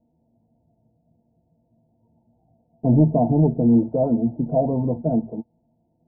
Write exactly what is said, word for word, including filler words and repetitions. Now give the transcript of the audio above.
When he saw Henderson in his garden, he called over the fence and